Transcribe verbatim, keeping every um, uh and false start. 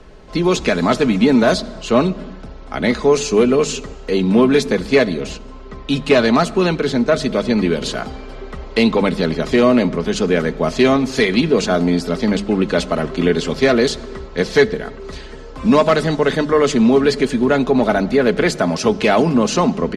Activos que además de viviendas son anejos, suelos e inmuebles terciarios y que además pueden presentar situación diversa. En comercialización, en proceso de adecuación, cedidos a administraciones públicas para alquileres sociales, etcétera. No aparecen, por ejemplo, los inmuebles que figuran como garantía de préstamos o que aún no son propiedad.